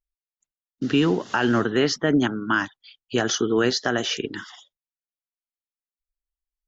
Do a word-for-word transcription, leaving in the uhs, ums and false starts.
Viu al nord-est de Myanmar i al sud-oest de la Xina.